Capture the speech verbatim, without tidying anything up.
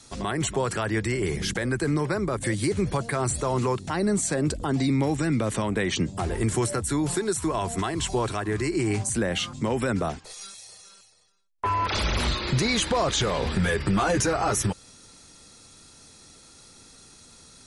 meinsportradio punkt de spendet im November für jeden Podcast-Download einen Cent an die Movember Foundation. Alle Infos dazu findest du auf meinsportradio punkt de slash Movember. Die Sportshow mit Malte Asmus.